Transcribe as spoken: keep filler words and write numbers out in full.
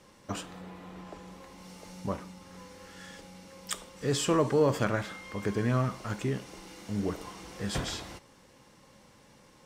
Bueno, eso lo puedo cerrar porque tenía aquí un hueco. Eso es.